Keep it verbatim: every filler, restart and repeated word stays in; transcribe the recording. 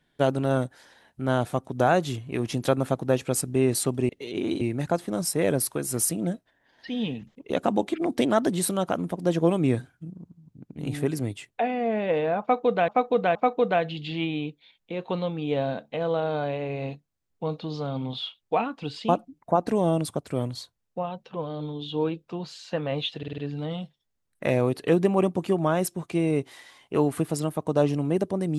entrado na, na faculdade, eu tinha entrado na faculdade para saber sobre eh, mercado financeiro, as coisas assim, né? Sim. E acabou que não tem nada disso na, ca- na faculdade de economia, Hum, infelizmente. É, a faculdade, faculdade, faculdade de economia, ela é quantos anos? Quatro, Quatro, cinco? quatro anos, quatro anos. Quatro anos, oito semestres, né? É, eu, eu demorei um pouquinho mais porque eu fui fazendo a faculdade no meio da pandemia.